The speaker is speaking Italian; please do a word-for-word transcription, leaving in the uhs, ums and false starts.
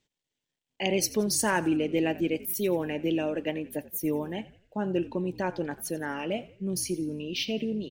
È responsabile della direzione della organizzazione quando il Comitato Nazionale non si riunisce e riunisce.